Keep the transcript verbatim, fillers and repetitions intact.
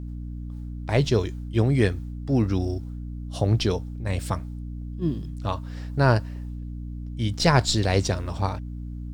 白酒永远不如红酒耐放。嗯，好，那以价值来讲的话，